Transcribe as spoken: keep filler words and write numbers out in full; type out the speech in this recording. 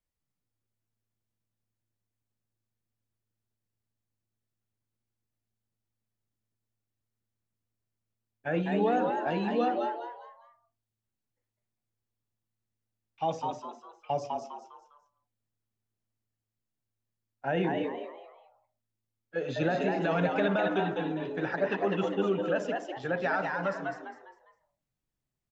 ايوه ايوه. حصل حصل. ايوه. جيلاتي لو هنتكلم بقى في في في الحاجات الاولد سكول والكلاسيكس، جيلاتي عارفه مثلا.